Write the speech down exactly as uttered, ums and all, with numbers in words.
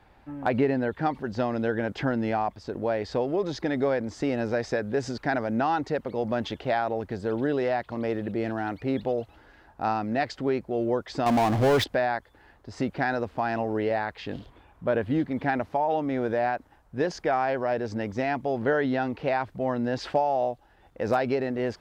mm. I get in their comfort zone and they're going to turn the opposite way. So we're just going to go ahead and see. And as I said, this is kind of a non-typical bunch of cattle because they're really acclimated to being around people. Um, next week we'll work some on horseback to see kind of the final reaction. But if you can kind of follow me with that, this guy, right, as an example, very young calf born this fall, as I get into his